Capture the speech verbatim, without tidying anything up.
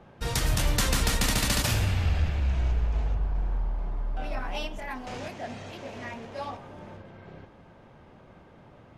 Bây giờ em sẽ là người quyết định cái chuyện này, được chưa?